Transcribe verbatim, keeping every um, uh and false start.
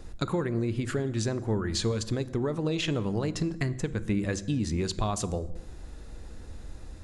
Accordingly, he framed his inquiry so as to make the revelation of a latent antipathy as easy as possible.